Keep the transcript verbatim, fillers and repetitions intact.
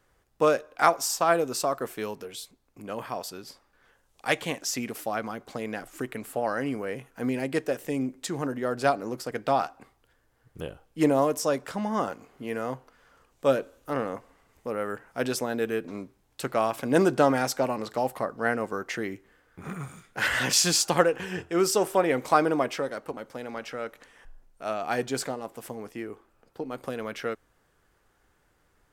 But outside of the soccer field, there's no houses. I can't see to fly my plane that freaking far anyway. I mean, I get that thing two hundred yards out and it looks like a dot. Yeah. You know, it's like, come on, you know. But, I don't know, whatever. I just landed it and took off. And then the dumbass got on his golf cart and ran over a tree. I just started. It was so funny. I'm climbing in my truck. I put my plane in my truck. Uh, I had just gotten off the phone with you. Put my plane in my truck.